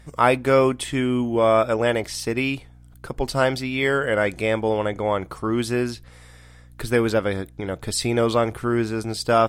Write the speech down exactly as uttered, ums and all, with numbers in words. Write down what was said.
I go to uh, Atlantic City a couple times a year, and I gamble when I go on cruises because they always have a, you know casinos on cruises and stuff.